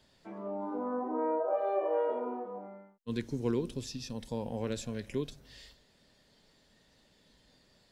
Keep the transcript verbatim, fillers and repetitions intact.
On découvre l'autre aussi, entre en relation avec l'autre.